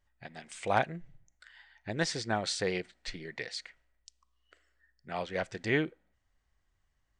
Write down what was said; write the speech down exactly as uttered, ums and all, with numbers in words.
and then flatten. And this is now saved to your disk. Now all you have to do